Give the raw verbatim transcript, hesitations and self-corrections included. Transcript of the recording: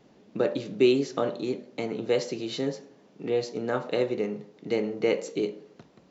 but if based on it and investigations there's enough evidence then that's it